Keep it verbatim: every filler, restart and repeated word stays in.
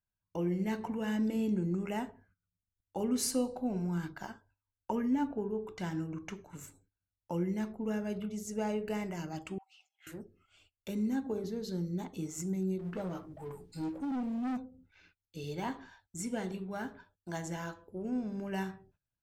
olunaku lwa meenunula olusooka omwaka, olunaku olwokutaano olutukuvu, olunaku lw'abajulizi ba Uganda abatuukirivu. Ennaku ezo zonna ezimenyeddwa waggulu nkulu nnyo era zibalibwa nga za kuwummula.